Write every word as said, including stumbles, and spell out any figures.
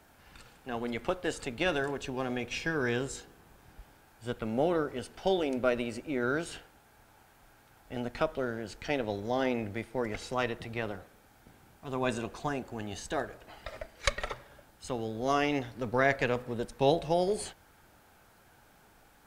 Now when you put this together, what you want to make sure is, is that the motor is pulling by these ears and the coupler is kind of aligned before you slide it together. Otherwise it'll clank when you start it. So we'll line the bracket up with its bolt holes.